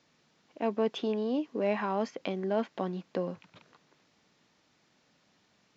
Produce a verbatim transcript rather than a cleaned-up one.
Albertini Warehouse and Love Bonito